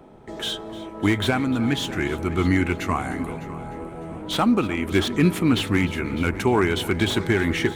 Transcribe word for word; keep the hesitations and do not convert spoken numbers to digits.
We examine the mystery of the Bermuda Triangle. Some believe this infamous region, notorious for disappearing ship